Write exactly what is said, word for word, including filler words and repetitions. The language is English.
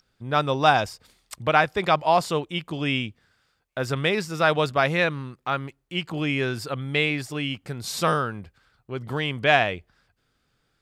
nonetheless. But I think I'm also equally, as amazed as I was by him, I'm equally as amazedly concerned with Green Bay.